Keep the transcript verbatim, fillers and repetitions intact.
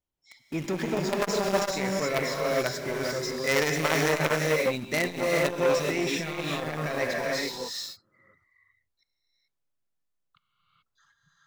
¿Y tú qué consolas son las que juegas o las que usas? ¿Eres más de Nintendo, de PlayStation o de Xbox?